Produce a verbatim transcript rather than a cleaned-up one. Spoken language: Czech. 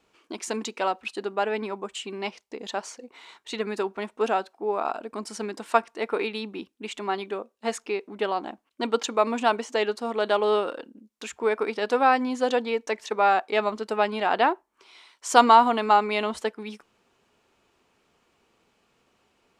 Jak jsem říkala, prostě to barvení obočí, nechty, řasy. Přijde mi to úplně v pořádku a dokonce se mi to fakt jako i líbí, když to má někdo hezky udělané. Nebo třeba možná by se tady do tohohle dalo trošku jako i tetování zařadit, tak třeba já mám tetování ráda. Sama ho nemám jenom z takových